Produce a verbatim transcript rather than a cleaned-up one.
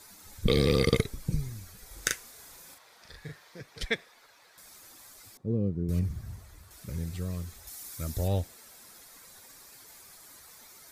Hello everyone, my name's Ron. And I'm Paul.